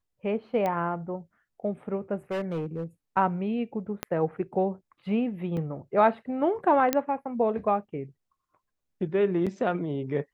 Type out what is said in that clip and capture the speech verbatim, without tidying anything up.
recheado com frutas vermelhas. Amigo do céu, ficou divino. Eu acho que nunca mais eu faço um bolo igual aquele. Que delícia, amiga.